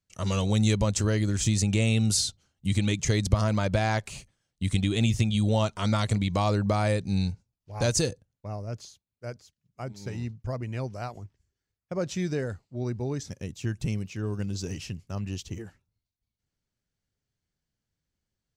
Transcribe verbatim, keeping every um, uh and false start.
I'm going to win you a bunch of regular season games. You can make trades behind my back. You can do anything you want. I'm not going to be bothered by it, and wow. that's it. Wow, that's that's. I'd say you probably nailed that one. How about you there, Woolly Boys? It's your team. It's your organization. I'm just here.